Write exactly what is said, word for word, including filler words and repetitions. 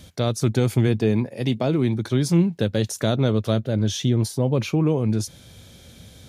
Dazu dürfen wir den Eddie Balduin begrüßen. Der Berchtesgadener betreibt eine Ski- und Snowboard-Schule und ist